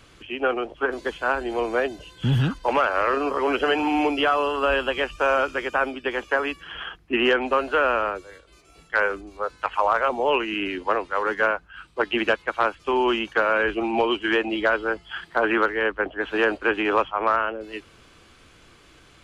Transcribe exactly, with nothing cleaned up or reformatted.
Sí, no, no ens podem queixar, ni molt menys. Uh-huh. Home, un reconeixement mundial d'aquest àmbit, d'aquesta èlit, diríem, doncs, eh, que t'afalaga molt i, bueno, veure que l'activitat que fas tu i que és un modus vivendi quasi, quasi perquè penso que seien tres dies a la setmana,